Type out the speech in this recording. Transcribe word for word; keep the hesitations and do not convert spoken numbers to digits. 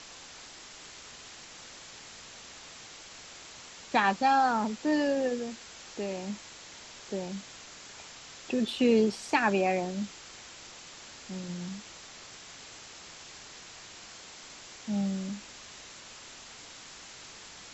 假象，对对对对对对，就去吓别人。嗯嗯。